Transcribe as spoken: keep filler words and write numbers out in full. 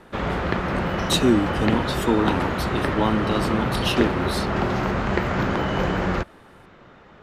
Two cannot fall out if one does not choose.